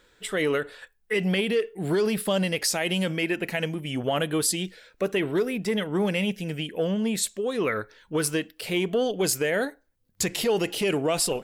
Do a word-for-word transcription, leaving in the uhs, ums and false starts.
trailer. It made it really fun and exciting. It made it the kind of movie you want to go see, but they really didn't ruin anything. The only spoiler was that Cable was there to kill the kid Russell.